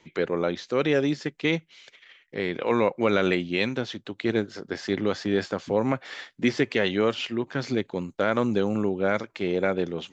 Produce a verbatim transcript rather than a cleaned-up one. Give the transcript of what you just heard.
pero la historia dice que, eh, o, lo- o la leyenda, si tú quieres decirlo así de esta forma, dice que a George Lucas le contaron de un lugar que era de los